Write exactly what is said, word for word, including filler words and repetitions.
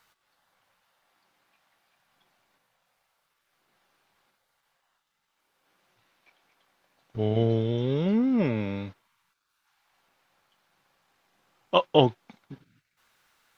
오, 어, 어,